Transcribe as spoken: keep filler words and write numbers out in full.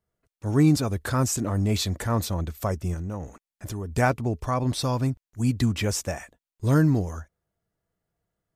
Marines are the constant our nation counts on to fight the unknown. And through adaptable problem solving, we do just that. Learn more.